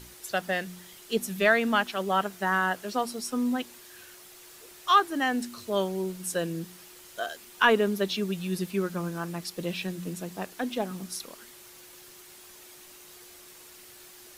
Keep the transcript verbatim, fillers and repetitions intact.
stuff in. It's very much a lot of that. There's also some like odds and ends clothes and uh, items that you would use if you were going on an expedition, things like that. A general store.